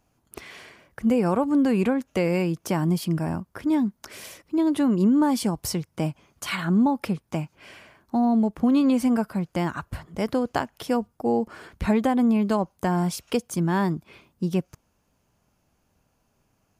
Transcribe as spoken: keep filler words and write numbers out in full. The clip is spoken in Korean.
근데 여러분도 이럴 때 있지 않으신가요? 그냥, 그냥 좀 입맛이 없을 때, 잘 안 먹힐 때, 어, 뭐 본인이 생각할 땐 아픈데도 딱히 없고 별다른 일도 없다 싶겠지만 이게